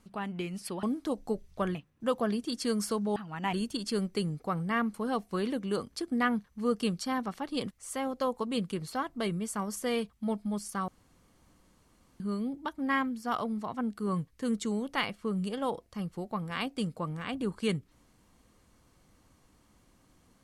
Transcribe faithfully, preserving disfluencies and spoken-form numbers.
Quan đến số bốn thuộc Cục Quản lý, đội quản lý thị trường số bốn hàng hóa này, Quản lý thị trường tỉnh Quảng Nam phối hợp với lực lượng chức năng vừa kiểm tra và phát hiện xe ô tô có biển kiểm soát bảy mươi sáu C một một sáu hướng Bắc Nam do ông Võ Văn Cường, thường trú tại phường Nghĩa Lộ, thành phố Quảng Ngãi, tỉnh Quảng Ngãi điều khiển.